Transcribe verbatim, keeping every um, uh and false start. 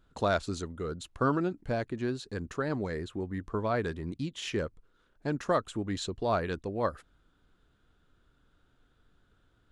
classes of goods, permanent packages and tramways will be provided in each ship, and trucks will be supplied at the wharf.